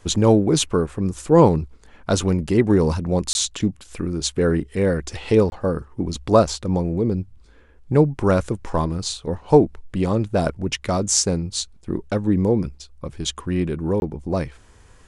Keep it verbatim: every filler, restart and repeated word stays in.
was no whisper from the throne, as when Gabriel had once stooped through this very air to hail her who was blessed among women. No breath of promise or hope beyond that which God sends through every moment of his created robe of life.